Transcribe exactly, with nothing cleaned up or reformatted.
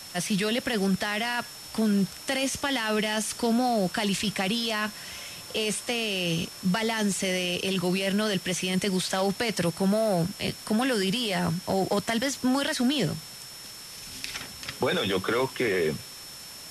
Si yo le preguntara con tres palabras cómo calificaría este balance del gobierno del presidente Gustavo Petro, ¿cómo, eh, cómo lo diría? O, o tal vez muy resumido. Bueno, yo creo que